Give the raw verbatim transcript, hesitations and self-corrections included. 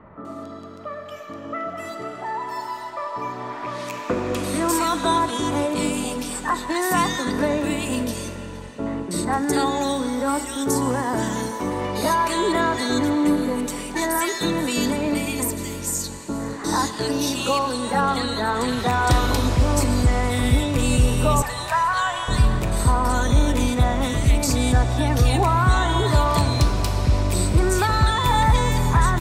Feel my body ache, I feel like a break, and I know it all too well. Got another new day, still I'm feeling misplaced. I keep going down, down, down. Too many go by, heart in action, I can't rewind.